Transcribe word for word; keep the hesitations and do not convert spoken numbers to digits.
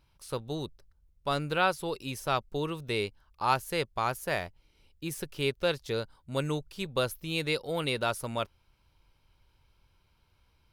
सबूत पंदरां सौ ईसा पूर्व दे आस्सै-पास्सै इस खेतर च मनुक्खी बस्तियें दे होने दा समर्थन करदे न।